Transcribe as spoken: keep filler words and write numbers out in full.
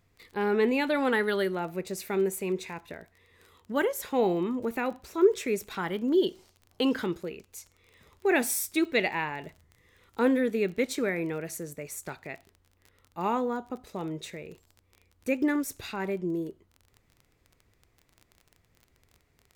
Um, and the other one I really love, which is from the same chapter. What is home without Plumtree's potted meat? Incomplete. What a stupid ad. Under the obituary notices they stuck it. All up a plum tree. Dignam's potted meat.